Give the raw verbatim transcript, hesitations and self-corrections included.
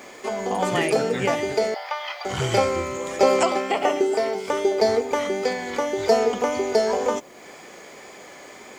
Oh my god. Yeah.